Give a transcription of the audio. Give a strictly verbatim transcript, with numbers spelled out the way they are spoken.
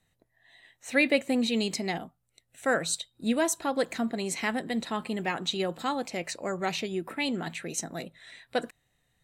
Three big things you need to know. First, U S public companies haven't been talking about geopolitics or Russia-Ukraine much recently, but